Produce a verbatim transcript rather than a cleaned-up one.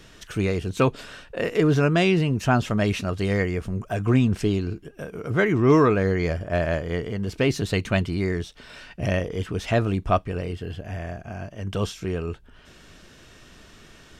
created. So uh, it was an amazing transformation of the area from a green field, a very rural area. Uh, in the space of, say, twenty years, uh, it was heavily populated, uh, uh, industrial